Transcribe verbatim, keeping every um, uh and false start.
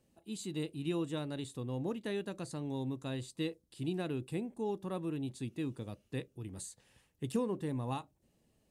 医師で医療ジャーナリストの森田豊さんをお迎えして気になる健康トラブルについて伺っております。え今日のテーマは